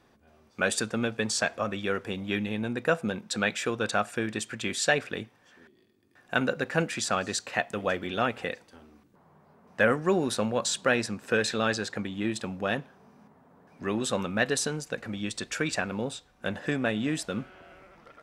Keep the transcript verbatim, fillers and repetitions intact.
Most of them have been set by the European Union and the government to make sure that our food is produced safely and that the countryside is kept the way we like it. There are rules on what sprays and fertilisers can be used and when, rules on the medicines that can be used to treat animals and who may use them,